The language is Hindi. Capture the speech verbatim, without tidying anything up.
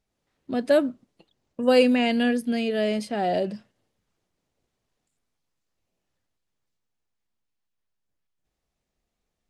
मतलब वही मैनर्स नहीं रहे शायद।